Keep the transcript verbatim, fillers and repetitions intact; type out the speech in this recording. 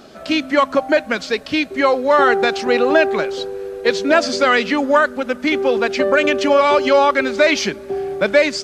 Keep your commitments. Say, keep your word. That's relentless. It's necessary as you work with the people that you bring into your organization, that they